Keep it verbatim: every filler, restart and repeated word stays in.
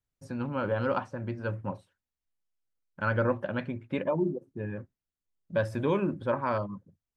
بس ان هم بيعملوا احسن بيتزا في مصر. انا جربت اماكن كتير قوي، بس بس دول بصراحه